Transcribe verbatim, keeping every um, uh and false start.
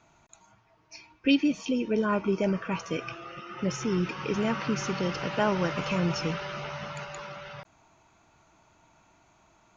Previously reliably Democratic, Merced is now considered a bellwether county.